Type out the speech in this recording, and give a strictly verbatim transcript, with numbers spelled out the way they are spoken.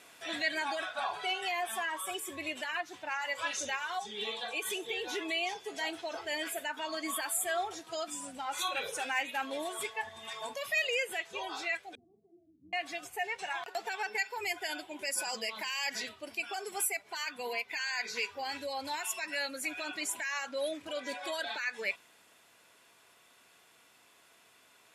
O governador tem essa sensibilidade para a área cultural, esse entendimento da importância da valorização de todos os nossos profissionais da música. Eu estou feliz aqui um dia com... É dia de celebrar. Eu estava até comentando com o pessoal do E C A D, porque quando você paga o E C A D, quando nós pagamos enquanto Estado ou um produtor paga o E C A D,